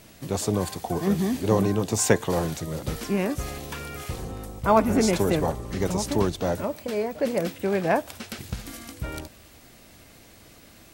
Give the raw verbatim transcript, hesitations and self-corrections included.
That's enough to coat. Mm-hmm. You don't need no to seccle or anything like that. Yes. And what is the next step? Bag. You get okay. a storage bag. Okay, I could help you with that.